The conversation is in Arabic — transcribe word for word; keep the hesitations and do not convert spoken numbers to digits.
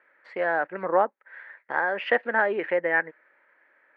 بس هي أفلام الرعب أنا مش شايف منها أي إفادة يعني.